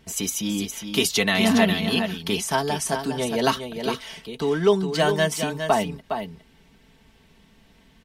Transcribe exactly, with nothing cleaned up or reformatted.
Sisi kes jenayah hari ini, okay, salah satunya ialah okay, tolong jangan simpan